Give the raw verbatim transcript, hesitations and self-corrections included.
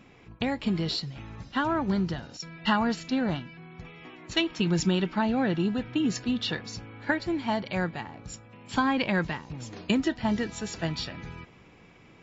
air conditioning, power windows, power steering. Safety was made a priority with these features: curtain head airbags, side airbags, independent suspension,